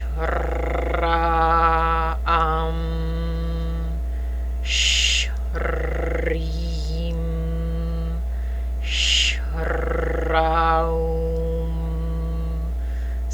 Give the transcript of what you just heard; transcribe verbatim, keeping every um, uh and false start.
Ra Am Shrim Shraum